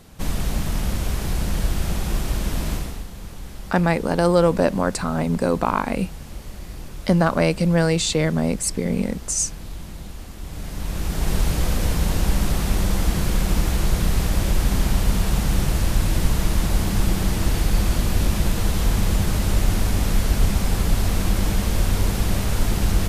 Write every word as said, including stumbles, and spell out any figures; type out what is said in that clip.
I might let a little bit more time go by, and that way I can really share my experience.